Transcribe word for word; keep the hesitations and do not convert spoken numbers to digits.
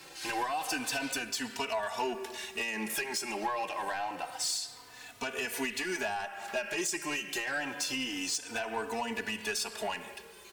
You know, we're often tempted to put our hope in things in the world around us. But if we do that, that basically guarantees that we're going to be disappointed.